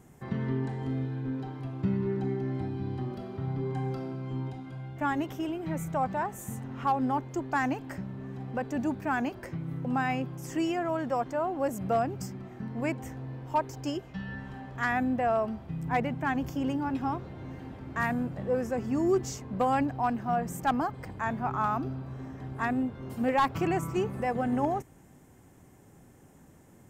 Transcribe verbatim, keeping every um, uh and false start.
Pranic healing has taught us how not to panic, but to do pranic. My three-year-old daughter was burnt with hot tea, and um, I did pranic healing on her, and there was a huge burn on her stomach and her arm, and miraculously there were no